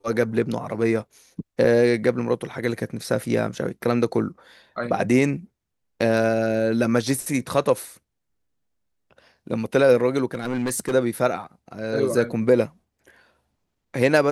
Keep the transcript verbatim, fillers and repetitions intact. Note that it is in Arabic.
جاب لابنه عربيه، آه، جاب لمراته الحاجه اللي كانت نفسها فيها، مش عارف الكلام ده كله. ايوه. بعدين آه لما جيسي اتخطف، لما طلع الراجل وكان عامل مس كده بيفرقع آه ايوه. زي ايوه. قنبله. هنا